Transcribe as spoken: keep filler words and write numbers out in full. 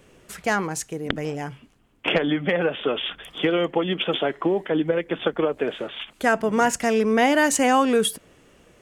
Φιά μας, κύριε Μπελιά. Καλημέρα σας. Χαίρομαι πολύ που σας ακούω. Καλημέρα και στους ακροατές σας. Και από εμάς καλημέρα σε όλους